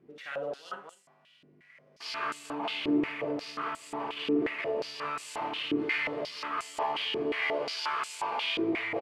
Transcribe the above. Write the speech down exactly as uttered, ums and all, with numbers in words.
the channel one.